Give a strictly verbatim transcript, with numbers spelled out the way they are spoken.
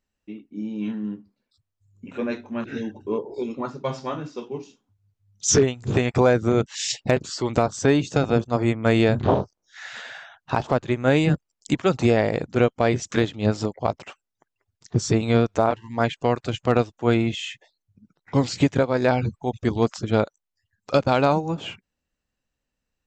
E, e, e quando é que começa? Ou seja, começa para a semana esse seu curso? Sim, sim, aquilo é de, é de segunda à sexta, das nove e meia às quatro e meia. E pronto, e é, dura para aí três meses ou quatro. Assim eu dar mais portas para depois conseguir trabalhar com o piloto, seja a dar aulas